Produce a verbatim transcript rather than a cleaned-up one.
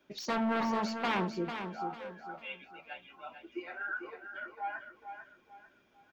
If someone responds,